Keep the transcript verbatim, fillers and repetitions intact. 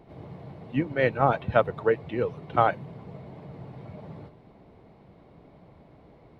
You may not have a great deal of time.